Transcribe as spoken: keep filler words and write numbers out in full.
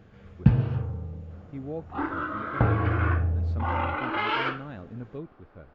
He walked with her on the boat, and sometimes went over the Nile in a boat with her.